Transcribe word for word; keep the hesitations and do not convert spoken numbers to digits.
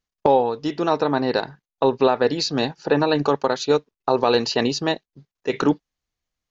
O, dit d'una altra manera, el blaverisme frena la incorporació al valencianisme de Krupp.